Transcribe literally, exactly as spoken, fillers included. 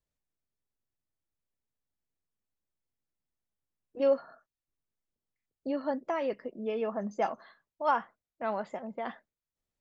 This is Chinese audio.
有有很大也可也有很小，哇，让我想一下，